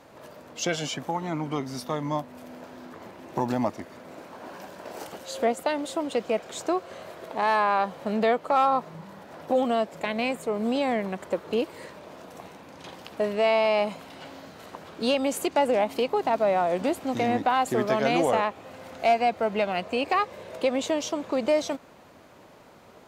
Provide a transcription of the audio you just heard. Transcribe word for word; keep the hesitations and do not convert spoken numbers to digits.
Shesh në Shqiponja nuk do ekzistoj më problematik. Shpresojmë shumë që t'jetë kështu. Ndërkohë, punët kanë ecur mirë në këtë pikë dhe jemi sipas grafikut apo jo, Ergyst, nuk kemi pasur vonesa edhe problematika. Kemi qenë shumë të kujdesshëm.